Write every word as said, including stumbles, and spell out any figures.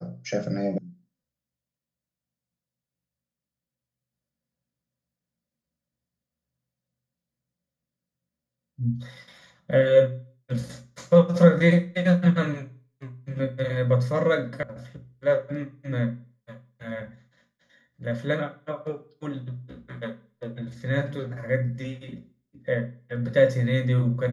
شايف إن هي آه، الفترة دي أنا بتفرج أفلام آه، الأفلام أو الألفينات والحاجات دي آه، بتاعت هنيدي وكان